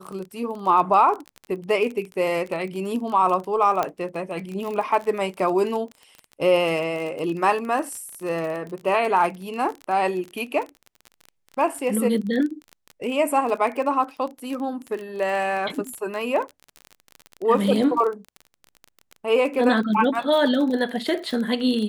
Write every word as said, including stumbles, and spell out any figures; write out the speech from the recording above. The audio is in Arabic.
تخلطيهم مع بعض، تبدأي تك- تعجنيهم على طول، على ت- تعجنيهم لحد ما يكونوا آه، الملمس آه، بتاع العجينة بتاع الكيكة. بس يا حلو ست، جدا. هي سهلة. بعد كده هتحطيهم في ال- في الصينية وفي تمام، الفرن. هي كده انا انت عملت. هجربها، لو ما نفشتش انا هاجي